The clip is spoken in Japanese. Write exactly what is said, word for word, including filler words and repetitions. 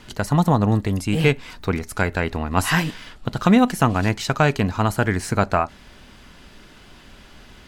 きた様々な論点について取り扱いたいと思います。はい、また亀分さんがね、記者会見で話される姿、